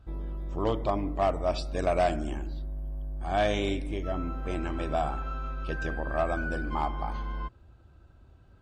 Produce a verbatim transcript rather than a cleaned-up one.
Flotan pardas telarañas. ¡Ay, qué gran pena me da que te borraran del mapa!